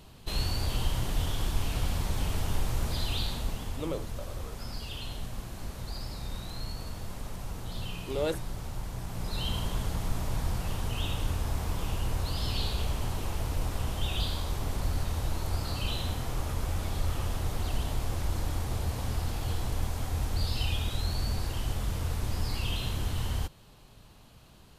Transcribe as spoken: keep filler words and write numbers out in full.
No me gustaba, la verdad. No es...